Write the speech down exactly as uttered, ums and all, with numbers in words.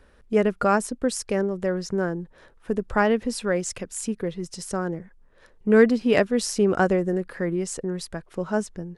Yet of gossip or scandal there was none, for the pride of his race kept secret his dishonor. Nor did he ever seem other than a courteous and respectful husband.